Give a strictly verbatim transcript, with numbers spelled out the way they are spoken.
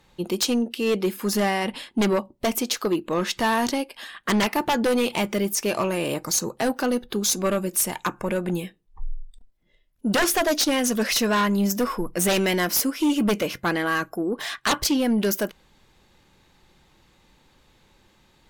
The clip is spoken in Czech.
tyčinky, difuzér nebo pecičkový polštářek a nakapat do něj éterické oleje, jako jsou eukalyptus, borovice a podobně. Dostatečné zvlhčování vzduchu, zejména v suchých bytech paneláků a příjem dostatečného